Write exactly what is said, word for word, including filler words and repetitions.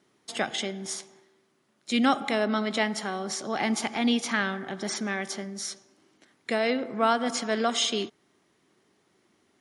Instructions. Do not go among the Gentiles or enter any town of the Samaritans. Go rather to the lost sheep